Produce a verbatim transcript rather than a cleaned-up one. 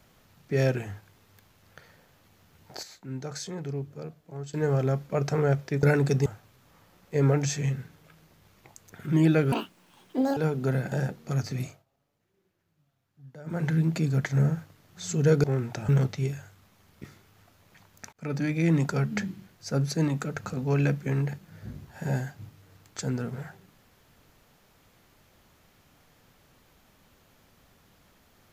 प्यारे। दक्षिणी ध्रुव पर पहुंचने वाला प्रथम व्यक्ति ग्रहण के दिन हेमंत सेन। नीला ग्रह है पृथ्वी। डायमंड रिंग की घटना सूर्य ग्रहण होती है। पृथ्वी के निकट सबसे निकट खगोलीय पिंड है चंद्रमा।